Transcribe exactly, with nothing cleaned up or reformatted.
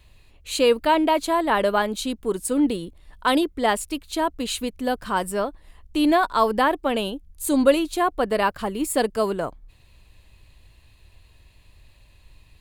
शेवकांडाच्या लाडवांची पुरचुंडी आणि प्लॅस्टिकच्या पिशवीतलं खाजं तिनं आवदारपणे चुंबळीच्या पदराखाली सरकवलं.